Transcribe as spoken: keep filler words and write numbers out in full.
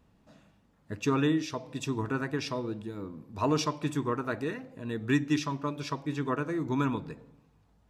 Actually সব কিছু ঘটে থাকে, সব ভালো সব কিছু ঘটে থাকে, মানে বৃদ্ধি সংক্রান্ত সব কিছু ঘটে থাকে ঘুমের মধ্যে।